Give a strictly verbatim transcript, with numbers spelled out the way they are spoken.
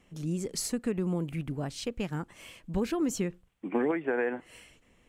Lise, ce que le monde lui doit chez Perrin. Bonjour monsieur. Bonjour Isabelle.